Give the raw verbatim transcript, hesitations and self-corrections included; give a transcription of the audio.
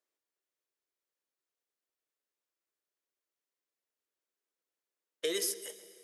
Eles